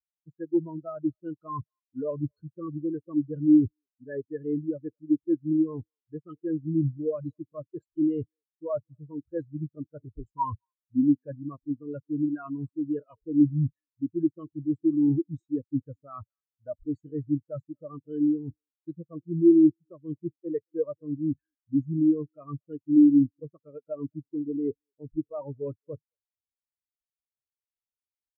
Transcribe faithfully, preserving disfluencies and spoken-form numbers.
pour ce beau mandat de cinq ans. Lors du scrutin du vingt décembre dernier, il a été réélu avec plus de seize millions deux cent quinze mille voix de suffrages exprimés, soit soixante-treize virgule trente-quatre pour cent. Denis Kadima, président de la C E N I, l'a annoncé hier après-midi depuis le centre de Solo, ici à Kinshasa. D'après ces résultats, sur quarante et un millions soixante-huit mille six cent vingt-huit électeurs attendus, dix-huit millions quarante-cinq mille trois cent quarante-huit Congolais ont pris part au vote.